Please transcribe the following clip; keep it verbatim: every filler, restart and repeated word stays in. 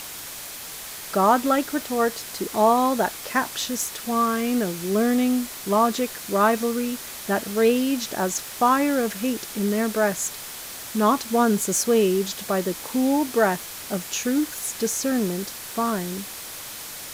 godlike retort to all that captious twine of learning, logic, rivalry, that raged as fire of hate in their breast, not once assuaged by the cool breath of truth's discernment fine.